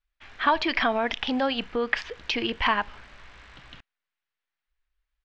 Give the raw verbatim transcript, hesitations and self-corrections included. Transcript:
How to convert Kindle eBooks to E P U B.